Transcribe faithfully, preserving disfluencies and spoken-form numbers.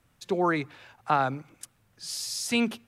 story um, sink